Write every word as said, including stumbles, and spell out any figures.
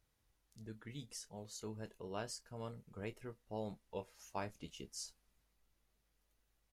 The Greeks also had a less common greater palm of five digits.